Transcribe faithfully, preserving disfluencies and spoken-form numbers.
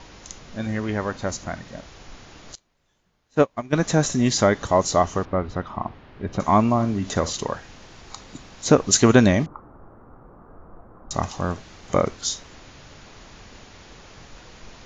And here we have our test plan again. So I'm going to test a new site called software bugs dot com. It's an online retail store. So let's give it a name. Software Bugs.